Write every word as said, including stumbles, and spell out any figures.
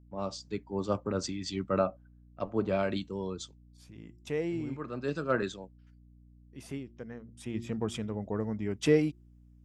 más de cosas, por así decir, para apoyar y todo eso. Sí, che, Es muy y, importante destacar eso. y sí, tenem- sí, cien por ciento concuerdo contigo. Che,